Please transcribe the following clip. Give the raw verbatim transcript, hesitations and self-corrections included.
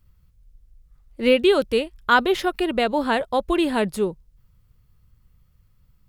রেডিওতে আবেশকের ব্যবহার অপরিহার্য।